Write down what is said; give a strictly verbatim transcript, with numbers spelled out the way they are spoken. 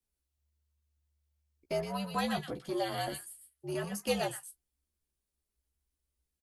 Es muy bueno porque las, digamos que las